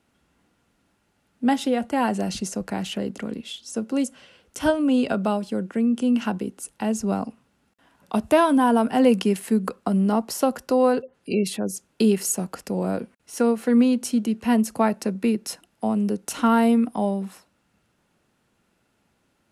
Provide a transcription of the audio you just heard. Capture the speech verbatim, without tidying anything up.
Mesélj a teázási szokásaidról is. So please tell me about your drinking habits as well. A tea nálam eléggé függ a napszaktól és az évszaktól. So for me, tea depends quite a bit on the time of